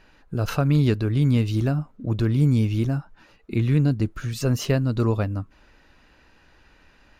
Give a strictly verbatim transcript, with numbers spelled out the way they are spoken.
La famille de Lignéville ou de Lignéville est l'une des plus anciennes de Lorraine.